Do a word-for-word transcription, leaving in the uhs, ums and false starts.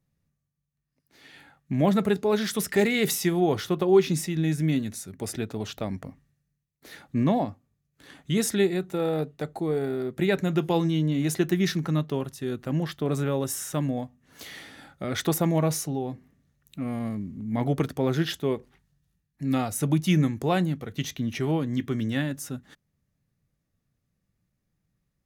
Можно предположить, что, скорее всего, что-то очень сильно изменится после этого штампа. Но если это такое приятное дополнение, если это вишенка на торте тому, что развивалось само, э, что само росло, э, могу предположить, что на событийном плане практически ничего не поменяется.